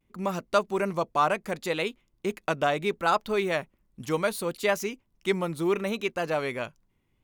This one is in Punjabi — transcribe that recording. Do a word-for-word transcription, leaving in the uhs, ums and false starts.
ਇੱਕ ਮਹੱਤਵਪੂਰਨ ਵਪਾਰਕ ਖ਼ਰਚੇ ਲਈ ਇੱਕ ਅਦਾਇਗੀ ਪ੍ਰਾਪਤ ਹੋਈ ਹੈ ਜੋ ਮੈਂ ਸੋਚਿਆ ਸੀ ਕਿ ਮਨਜ਼ੂਰ ਨਹੀਂ ਕੀਤਾ ਜਾਵੇਗਾ।